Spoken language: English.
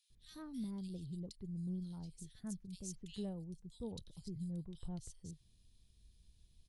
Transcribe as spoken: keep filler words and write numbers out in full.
How manly he looked in the moonlight, his handsome face aglow with the thought of his noble purposes.